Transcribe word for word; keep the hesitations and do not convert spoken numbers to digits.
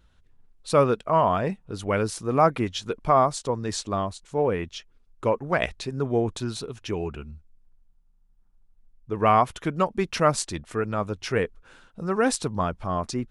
so that I, as well as the luggage that passed on this last voyage, got wet in the waters of Jordan. The raft could not be trusted for another trip, and the rest of my party